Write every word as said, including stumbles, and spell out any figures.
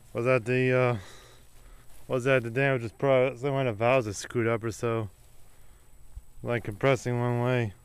Was that the uh, was that the damage was probably some kind of valves that screwed up or so. Like compressing one way.